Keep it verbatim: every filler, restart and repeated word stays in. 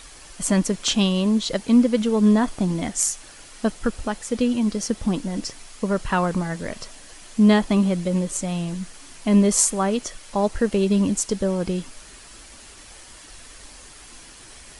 a sense of change, of individual nothingness, of perplexity and disappointment overpowered Margaret. Nothing had been the same, and this slight, all-pervading instability